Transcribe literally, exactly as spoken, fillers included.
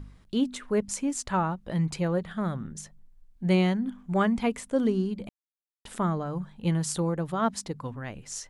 Each whips his top until it hums. Then one takes the lead and follow in a sort of obstacle race.